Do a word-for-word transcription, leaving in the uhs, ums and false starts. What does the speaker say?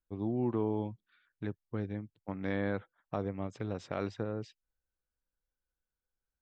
duro, le pueden poner, además de las salsas,